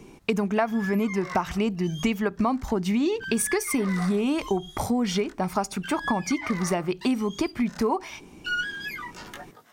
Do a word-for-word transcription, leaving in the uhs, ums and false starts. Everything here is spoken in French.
Et donc là, vous venez de parler de développement de produits. Est-ce que c'est lié au projet d'infrastructure quantique que vous avez évoqué plus tôt ?